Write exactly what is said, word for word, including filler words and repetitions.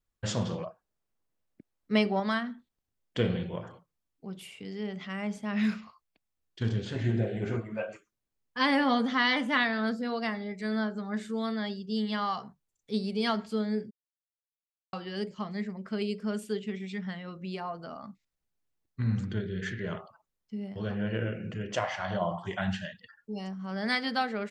送走了。美国吗？对，美国。我去，这也太吓人了！对对，确实在一个受精蛋。哎呦，太吓人了！所以我感觉真的怎么说呢，一定要一定要遵，我觉得考那什么科一、科四确实是很有必要的。嗯，对对，是这样的。对，好，我感觉这这驾驶还是要注意安全一点。对，好的，那就到时候。